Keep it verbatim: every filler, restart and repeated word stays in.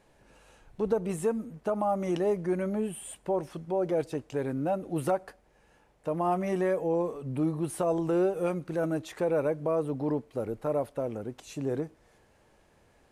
Bu da bizim tamamıyla günümüz spor futbol gerçeklerinden uzak, tamamıyla o duygusallığı ön plana çıkararak bazı grupları, taraftarları, kişileri